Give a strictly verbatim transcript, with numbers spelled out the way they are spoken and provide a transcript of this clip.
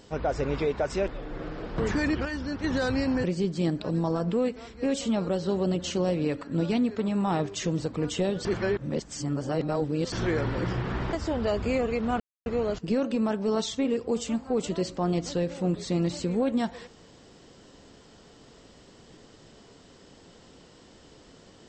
Президент, он молодой и очень образованный человек, но я не понимаю, в чем заключаются... Георгий Маргвелашвили очень хочет исполнять свои функции, но сегодня...